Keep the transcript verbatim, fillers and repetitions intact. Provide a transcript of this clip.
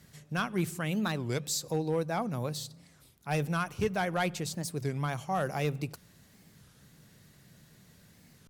not refrained my lips, O Lord, thou knowest. I have not hid thy righteousness within my heart. I have declared